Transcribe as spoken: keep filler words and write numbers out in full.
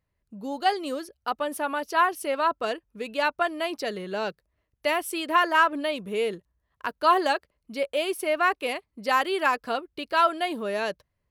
Google news अपन समाचार सेवा पर विज्ञापन नहि चलेलक, तेँ सीधा लाभ नहि भेल आ कहलक जे एहि सेवाकेँ जारी राखब टिकाउ नहि होयत।